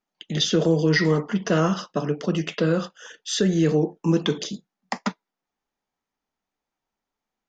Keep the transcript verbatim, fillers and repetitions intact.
Ils seront rejoints plus tard par le producteur Soichiro Motoki.